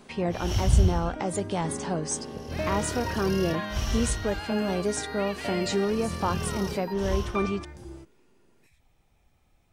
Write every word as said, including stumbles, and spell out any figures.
appeared on S N L as a guest host. As for Kanye, he split from latest girlfriend Julia Fox in February twenty twenty.